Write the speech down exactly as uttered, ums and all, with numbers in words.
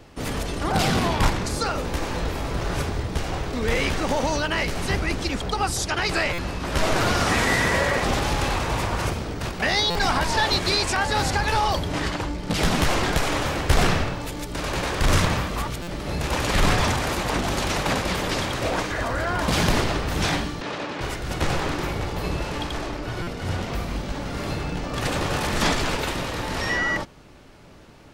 上行く方法がない。全部一気に吹っ飛ばすしかないぜ。メインの柱に D チャージを仕掛けろ。